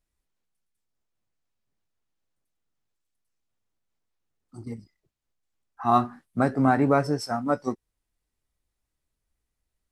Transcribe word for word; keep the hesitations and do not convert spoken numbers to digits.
जी। हाँ, मैं तुम्हारी बात से सहमत हूँ।